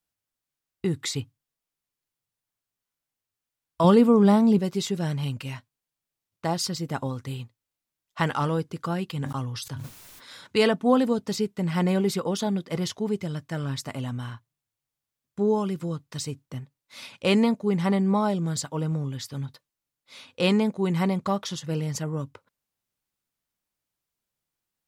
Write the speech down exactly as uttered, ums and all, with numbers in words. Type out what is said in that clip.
Yksi. Oliver Langley veti syvään henkeä. Tässä sitä oltiin. Hän aloitti kaiken alusta. Vielä puoli vuotta sitten hän ei olisi osannut edes kuvitella tällaista elämää. Puoli vuotta sitten, ennen kuin hänen maailmansa oli mullistunut. Ennen kuin hänen kaksosveljensä Rob